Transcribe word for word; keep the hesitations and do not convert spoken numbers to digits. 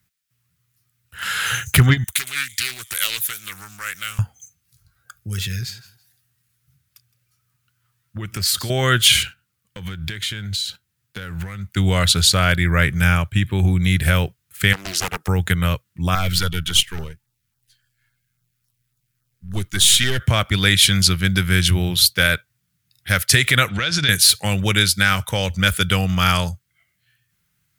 Can we can we deal with the elephant in the room right now? Which is? With the scourge of addictions that run through our society right now, people who need help, families that are broken up, lives that are destroyed. With the sheer populations of individuals that have taken up residence on what is now called methadone mile